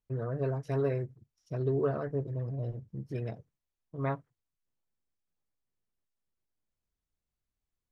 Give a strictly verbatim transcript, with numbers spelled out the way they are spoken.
เหมือนว่าเธอรักฉันเลยฉันรู้แล้วว่าเธอเป็นยังไงจริงๆอ่ะใช่ไหม